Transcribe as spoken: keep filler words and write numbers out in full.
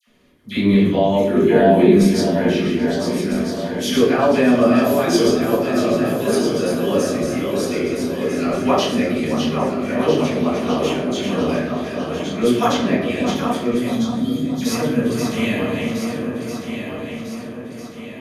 being involved with always expression yourself. So Alabama, so Alabama, this is the list of states. And I was watching that game, watching I was watching a lot of college games, you know that. I was watching that game, I was talking to him, just having to understand.